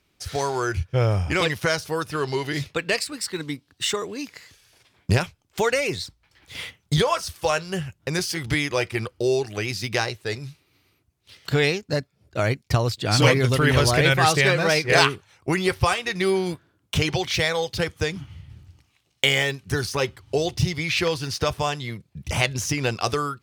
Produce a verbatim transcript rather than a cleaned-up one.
forward. Uh, you know, when you fast forward through a movie. But next week's going to be a short week. Yeah. Four days. You know what's fun? And this would be like an old lazy guy thing. Okay. That, all right. Tell us, John. So how the you're three of us life. Can understand this? Right, yeah. Right. When you find a new cable channel type thing, and there's like old T V shows and stuff on you hadn't seen on other